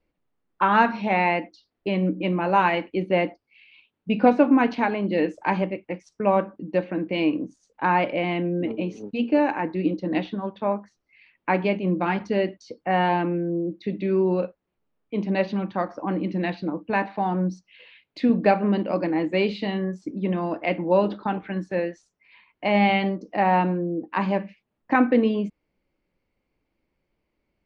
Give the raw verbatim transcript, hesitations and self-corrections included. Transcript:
I've had in, in my life is that because of my challenges, I have explored different things. I am a speaker. I do international talks. I get invited um, to do international talks on international platforms, to government organizations, you know, at world conferences. And um, I have companies